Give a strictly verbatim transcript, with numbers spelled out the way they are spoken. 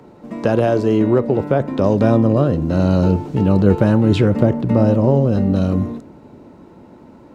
That has a ripple effect all down the line. Uh, you know, their families are affected by it all, and um,